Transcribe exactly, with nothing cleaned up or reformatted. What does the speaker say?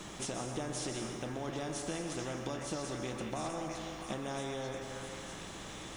On density, the more dense things, the red blood cells will be at the bottom, and now you're